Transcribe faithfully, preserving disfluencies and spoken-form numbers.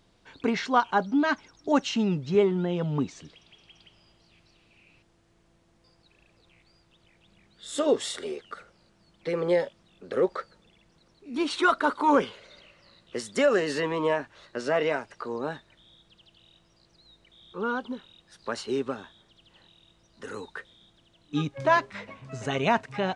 пришла одна очень дельная мысль. Суслик, ты мне друг? Еще какой! Сделай за меня зарядку, а? Ладно. Спасибо, друг. Итак, зарядка